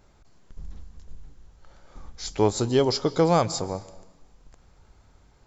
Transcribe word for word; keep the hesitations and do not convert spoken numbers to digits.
что за девушка казанцева